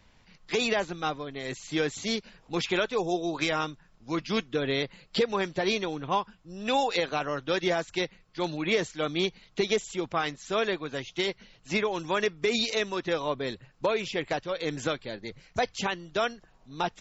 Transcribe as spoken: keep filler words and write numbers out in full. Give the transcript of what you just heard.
غیر از موانع سیاسی مشکلات حقوقی هم وجود داره که مهمترین اونها نوع قراردادی هست که جمهوری اسلامی طی سی و پنج سال گذشته زیر عنوان بیع متقابل با این شرکت ها امضا کرده و چندان